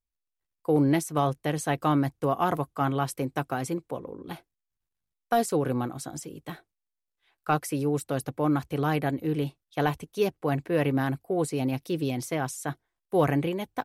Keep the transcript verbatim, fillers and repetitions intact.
kunnes Walter sai kammettua arvokkaan lastin takaisin polulle. Tai suurimman osan siitä. Kaksi juustoista ponnahti laidan yli ja lähti kieppuen pyörimään kuusien ja kivien seassa vuoren rinnettä